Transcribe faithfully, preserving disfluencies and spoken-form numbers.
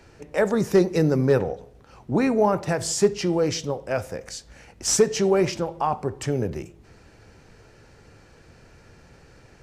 Everything in the middle. We want to have situational ethics, situational opportunity.